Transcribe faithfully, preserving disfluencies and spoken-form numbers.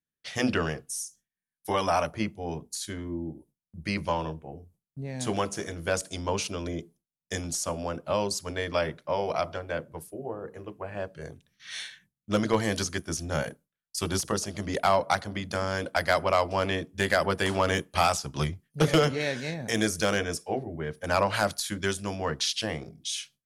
hindrance for a lot of people to be vulnerable, yeah. to want to invest emotionally in someone else when they like, oh, I've done that before and look what happened. Let me go ahead and just get this nut. So this person can be out, I can be done, I got what I wanted, they got what they wanted, possibly. Yeah, yeah, yeah. And it's done and it's over with. And I don't have to, there's no more exchange.